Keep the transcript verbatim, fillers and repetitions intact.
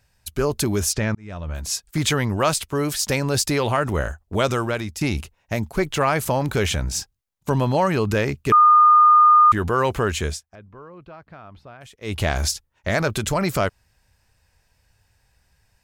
It's built to withstand the elements, featuring rust-proof stainless steel hardware, weather-ready teak, and quick-dry foam cushions. For Memorial Day, get your Burrow purchase at burrow dot com slash A cast and up to twenty-five